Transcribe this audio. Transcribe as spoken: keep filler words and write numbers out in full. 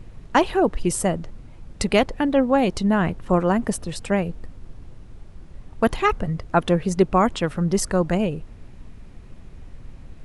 "I hope," he said, "to get underway tonight for Lancaster Strait." What happened after his departure from Disco Bay?